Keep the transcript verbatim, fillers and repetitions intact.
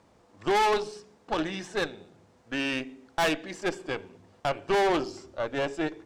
those policing the I P system and those, uh, they say,